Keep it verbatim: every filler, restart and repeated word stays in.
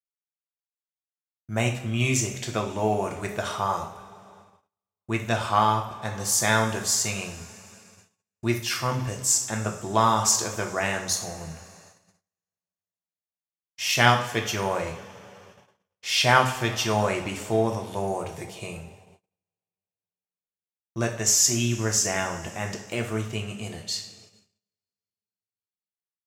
Make music to the Lord with the harp, with the harp and the sound of singing, with trumpets and the blast of the ram's horn. Shout for joy, shout for joy before the Lord the King. Let the sea resound and everything in it.